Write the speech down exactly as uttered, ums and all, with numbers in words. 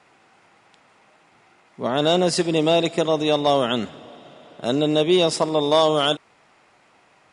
وعن أنس بن مالك رضي الله عنه أن النبي صلى الله عليه